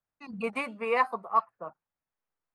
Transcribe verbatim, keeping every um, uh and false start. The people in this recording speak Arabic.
الجديد بياخد أكتر.